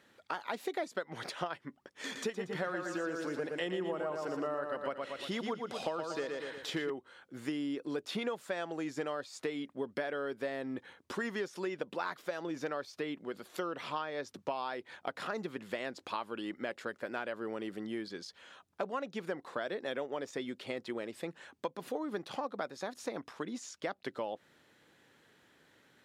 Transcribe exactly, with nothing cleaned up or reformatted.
I, I think I spent more time taking Perry seriously than anyone else in America, but he would parse it to the Latino families in our state were better than previously. The black families in our state were the third highest by a kind of advanced poverty metric that not everyone even uses. I want to give them credit, and I don't want to say you can't do anything. But before we even talk about this, I have to say I'm pretty skeptical